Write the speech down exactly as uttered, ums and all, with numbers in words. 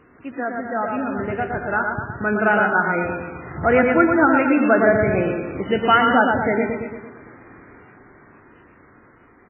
की तरफ से जवाबी हमले का खतरा मंडरा रहा है और यह पुलिस हमले की वजह से है। इससे पांच साल